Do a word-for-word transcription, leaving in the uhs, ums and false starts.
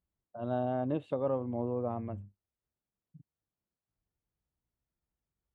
انا نفسي اجرب الموضوع ده عامه.